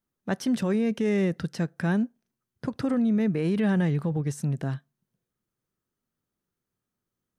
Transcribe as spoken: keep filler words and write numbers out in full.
마침 저희에게 도착한 톡토로님의 메일을 하나 읽어보겠습니다.